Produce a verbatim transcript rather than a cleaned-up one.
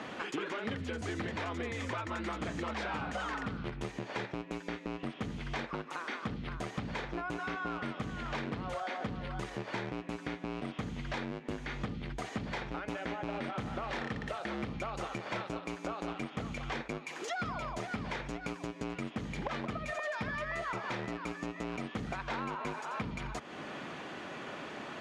Even if you see me coming, bad man not let no job. No, no. And them other Daza, Daza, Daza, Daza, Yo!